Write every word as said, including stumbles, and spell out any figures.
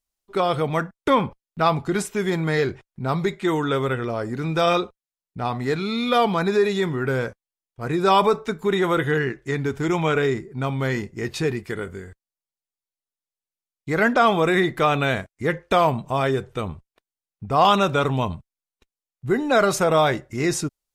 மட்டும் நாம் கிறிஸ்துவின் மேல் நம்பிக்கை உள்ளவர்களாயிருந்தால் நாம் எல்லா மனிதரையும் விட பரிதாபத்துக்குரியவர்கள் என்று திருமறை நம்மை எச்சரிக்கிறது. இரண்டாம் வருகைக்கான எட்டாம் ஆயத்தம் தான தர்மம். விண்ணரசராய் இயேசு